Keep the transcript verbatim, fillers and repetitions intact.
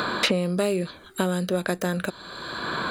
kushembayo abantu bakatandika